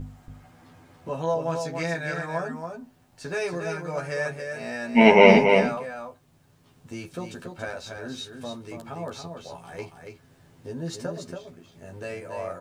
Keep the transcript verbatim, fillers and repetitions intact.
Well, hello well, once, hello again, once again, everyone. everyone. Today, Today we're going to go ahead and take out the filter the capacitors from the, from the power, power supply, supply in this, in television. this television. And they are